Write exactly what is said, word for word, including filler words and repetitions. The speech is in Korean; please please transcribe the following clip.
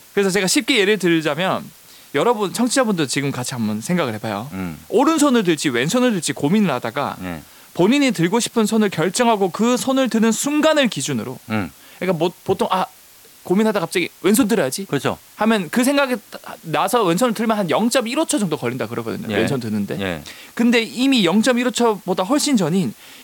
그래서 제가 쉽게 예를 들자면 여러분 청취자분들 지금 같이 한번 생각을 해봐요. 음. 오른손을 들지 왼손을 들지 고민을 하다가 네. 본인이 들고 싶은 손을 결정하고 그 손을 드는 순간을 기준으로 음. 그러니까 뭐 보통 아 고민하다 갑자기 왼손 들어야지 그렇죠. 하면 그 생각에 나서 왼손을 들면 한 영 점 일오 초 정도 걸린다 그러거든요. 예. 왼손 드는데 예. 근데 이미 영 점 일오 초보다 훨씬 전인